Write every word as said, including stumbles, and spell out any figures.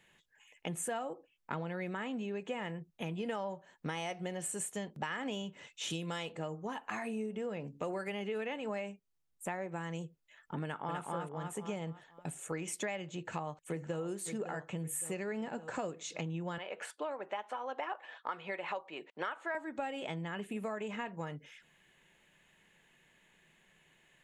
And so I want to remind you again, and you know, my admin assistant, Bonnie, she might go, what are you doing? But we're going to do it anyway. Sorry, Bonnie. I'm going to offer off, once off, again off, off. a free strategy call for those who are considering a coach and you want to explore what that's all about. I'm here to help you. Not for everybody and not if you've already had one.